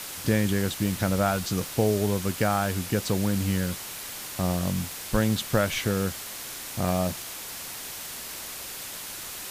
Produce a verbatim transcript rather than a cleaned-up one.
Danny Jacobs being kind of added to the fold of a guy who gets a win here, um, brings pressure. Uh,